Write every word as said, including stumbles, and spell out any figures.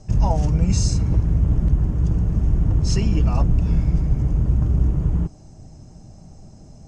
Anis. Sirap.